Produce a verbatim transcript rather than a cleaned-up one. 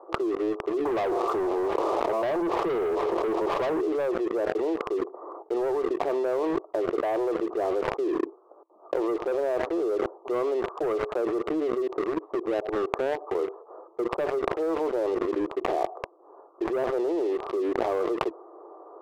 previously light cruisers, and now the series is a slightly larger Japanese fleet in what would become known as the Battle of the Java Sea. Over a seven-hour period, Dorman's force tried repeatedly to reach the Japanese transports, but suffered terrible damage at each attack. The Japanese fleet, however,